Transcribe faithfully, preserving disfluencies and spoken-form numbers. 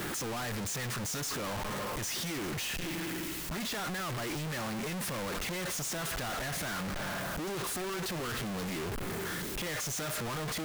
that's alive in San Francisco is huge. Reach out now by emailing info at k x s f dot f m. We look forward to working with you. K X S F one oh two